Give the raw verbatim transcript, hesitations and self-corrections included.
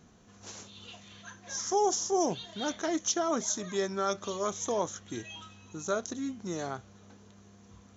фу фу накачал себе на кроссовки за три дня